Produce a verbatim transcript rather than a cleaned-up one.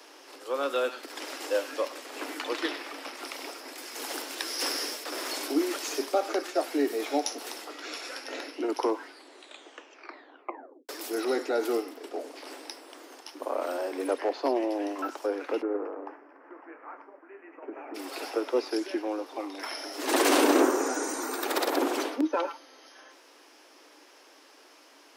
Grenadage. D'accord. Ok. Oui, c'est pas très fair play, mais je m'en fous. De quoi? De jouer avec la zone, mais bon. Bah, elle est là pour ça, on... après, pas de... C'est pas toi, c'est eux qui vont la prendre. Où ça?